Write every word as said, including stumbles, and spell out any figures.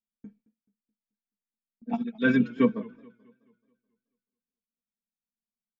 لازم تشوفها.